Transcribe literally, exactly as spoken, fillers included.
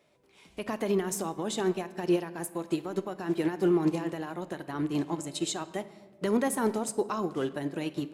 Ecaterina Sobo și-a încheiat cariera ca sportivă după campionatul mondial de la Rotterdam din optzeci și șapte, de unde s-a întors cu aurul pentru echipă.